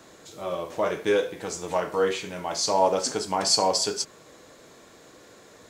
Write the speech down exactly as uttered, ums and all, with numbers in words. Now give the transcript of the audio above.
uh, quite a bit because of the vibration in my saw. That's because my saw sits